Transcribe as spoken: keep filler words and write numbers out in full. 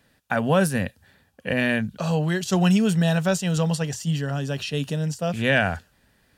I wasn't. And oh, weird. So when he was manifesting, it was almost like a seizure, huh? He's like shaking and stuff. Yeah.